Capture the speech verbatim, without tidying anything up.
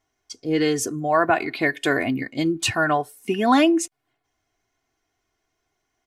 It is more about your character and your internal feelings.